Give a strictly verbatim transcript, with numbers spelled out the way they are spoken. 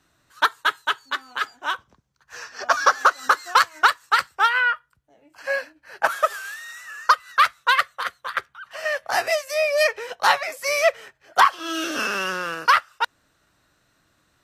Let me see you. Let me see you.